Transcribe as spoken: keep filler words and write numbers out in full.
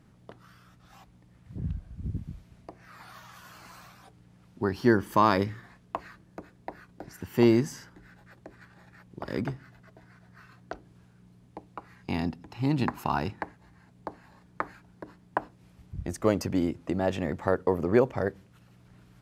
where here phi is the phase leg, and tangent phi is going to be the imaginary part over the real part,